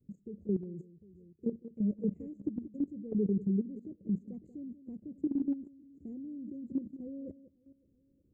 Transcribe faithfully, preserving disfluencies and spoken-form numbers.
stakeholders. It, uh, it has to be integrated into leadership, instruction, faculty meetings, family engagement, prior,